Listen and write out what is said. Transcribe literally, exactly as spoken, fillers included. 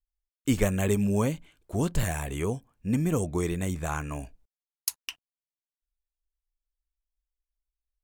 Igana rĩmwe kuota yarĩo nĩ mĩrongo ĩrĩ na ithano.